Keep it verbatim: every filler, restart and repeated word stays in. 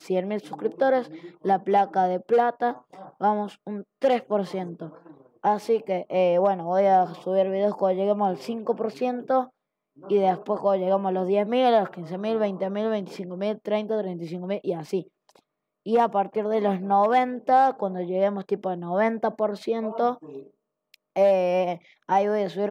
cien mil suscriptores, la placa de plata, vamos un tres por ciento. Así que, eh, bueno, voy a subir videos cuando lleguemos al cinco por ciento. Y después cuando llegamos a los diez mil, a los quince mil, veinte mil, veinticinco mil, treinta, treinta y cinco mil y así. Y a partir de los noventa, cuando lleguemos tipo a noventa por ciento, eh, ahí voy a subir